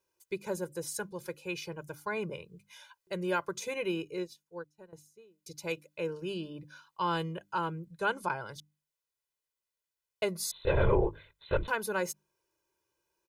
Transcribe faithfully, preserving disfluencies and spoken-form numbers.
because of the simplification of the framing. And the opportunity is for Tennessee to take a lead on um, gun violence. And so sometimes when I